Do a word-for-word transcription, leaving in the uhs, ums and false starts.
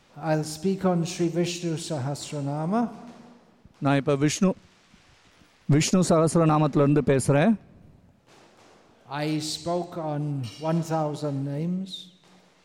I'll speak on Sri Vishnu Sahasranama. நான் இப்போ விஷ்ணு விஷ்ணு சஹஸ்ரநாமத்திலிருந்து பேசுகிறேன். I spoke on one thousand names.